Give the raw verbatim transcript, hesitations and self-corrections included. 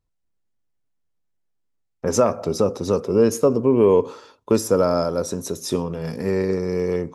Esatto, esatto, esatto. Ed è stata proprio questa la, la sensazione. E